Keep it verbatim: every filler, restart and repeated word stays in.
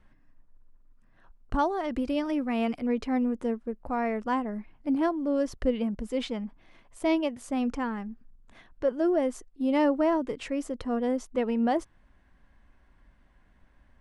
Paula obediently ran and returned with the required ladder, and helped Louis put it in position, saying at the same time, "But Louis, you know well that Teresa told us that we must..."